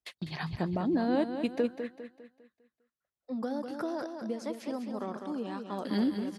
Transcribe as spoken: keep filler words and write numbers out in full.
Menyeramkan banget gitu. Enggak lagi Kak, biasanya film horor tuh ya kalau Mhm.